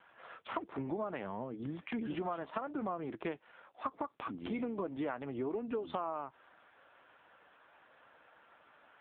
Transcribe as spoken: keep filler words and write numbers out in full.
참 궁금하네요. 일주, 이주 만에 사람들 마음이 이렇게 확확 바뀌는 건지 아니면 여론조사